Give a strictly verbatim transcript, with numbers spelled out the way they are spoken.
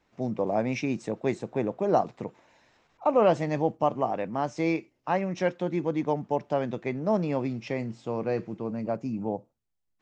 appunto l'amicizia o questo, quello o quell'altro, allora se ne può parlare, ma se hai un certo tipo di comportamento che non io Vincenzo reputo negativo,